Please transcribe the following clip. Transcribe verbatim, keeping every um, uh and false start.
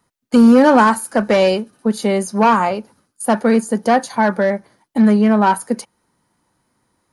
The Unalaska Bay, which is wide, separates the Dutch Harbor and the Unalaska Territory.